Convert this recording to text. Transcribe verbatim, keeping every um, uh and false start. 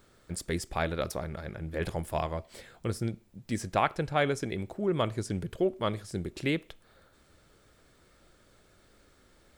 ein Space Pilot, also ein, ein, ein Weltraumfahrer. Und es sind, diese Darkton-Teile sind eben cool, manche sind bedruckt, manche sind beklebt.